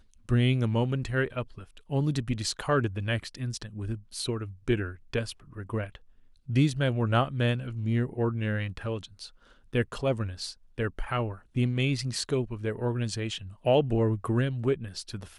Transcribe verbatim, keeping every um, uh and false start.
bringing a momentary uplift only to be discarded the next instant with a sort of bitter, desperate regret. These men were not men of mere ordinary intelligence. Their cleverness, their power, the amazing scope of their organization all bore grim witness to the